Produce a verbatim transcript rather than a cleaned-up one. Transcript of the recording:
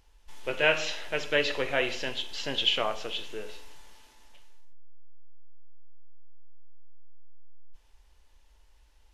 But that's that's basically how you cinch, cinch a shot such as this.